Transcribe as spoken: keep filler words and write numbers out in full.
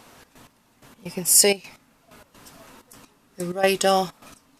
You can see the radar